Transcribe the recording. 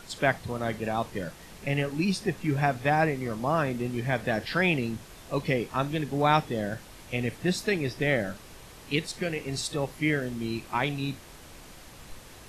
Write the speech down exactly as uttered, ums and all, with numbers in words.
expect when I get out there. And at least if you have that in your mind and you have that training, okay, I'm going to go out there, and if this thing is there, it's going to instill fear in me. I need